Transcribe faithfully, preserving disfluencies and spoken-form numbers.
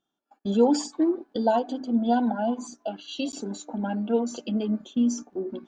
Johnston leitete mehrmals Erschießungskommandos in den Kiesgruben.